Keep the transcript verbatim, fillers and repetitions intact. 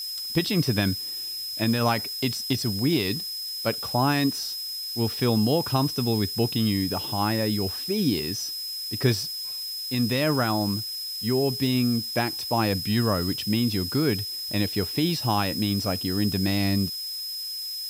pitching to them, and they're like, it's it's weird, but clients will feel more comfortable with booking you the higher your fee is, because in their realm, you're being backed by a bureau, which means you're good. And if your fee's high, it means like you're in demand.